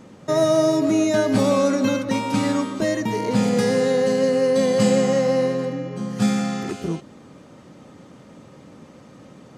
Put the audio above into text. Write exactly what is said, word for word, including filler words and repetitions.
Oh, mi amor, no te quiero perder.